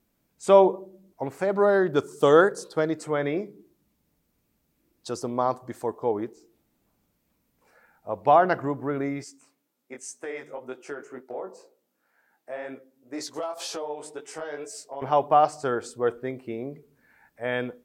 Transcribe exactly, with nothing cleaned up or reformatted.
So on February the third, twenty twenty, just a month before COVID, uh, Barna Group released its State of the Church report. And this graph shows the trends on how pastors were thinking and